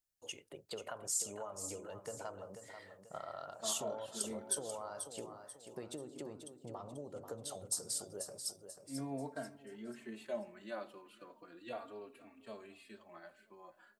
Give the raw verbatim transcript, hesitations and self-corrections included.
决定，就他们希望有人跟他们呃说怎么做啊，就对就就盲目的跟从指示这样子。因为我感觉，尤其像我们亚洲社会的亚洲的这种教育系统来说，